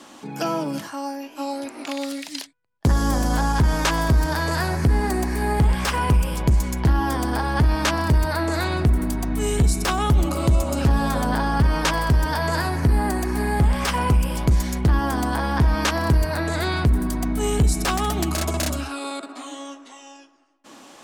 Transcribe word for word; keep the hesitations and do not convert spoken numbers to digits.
Gold heart, heart, heart.